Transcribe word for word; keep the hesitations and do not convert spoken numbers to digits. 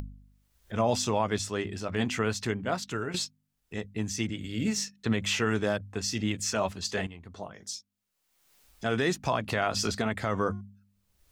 It also obviously is of interest to investors in, in C D Es to make sure that the C D itself is staying in compliance. Now, today's podcast is going to cover